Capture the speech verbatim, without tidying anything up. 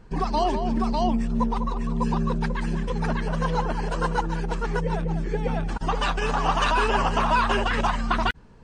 Pระองค์พระองค์